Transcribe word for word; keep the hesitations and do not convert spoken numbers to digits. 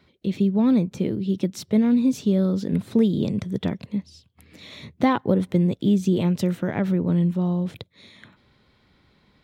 If he wanted to, he could spin on his heels and flee into the darkness. That would have been the easy answer for everyone involved.